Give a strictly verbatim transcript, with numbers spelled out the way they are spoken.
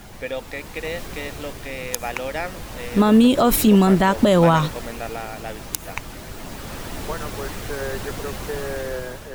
Pero ¿qué crees que es lo que valoran? Eh, Mami ofi mandak bewa. Recomendar la, la visita. Bueno, pues eh, yo creo que